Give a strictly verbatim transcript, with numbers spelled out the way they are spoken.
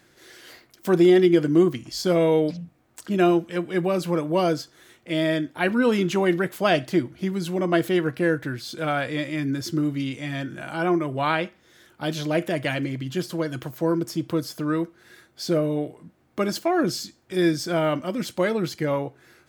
for the ending of the movie. So, you know, it, it was what it was. And I really enjoyed Rick Flag, too. He was one of my favorite characters uh, in, in this movie. And I don't know why. I just like that guy, maybe. Just the way the performance he puts through. So, but as far as, as um, other spoilers go,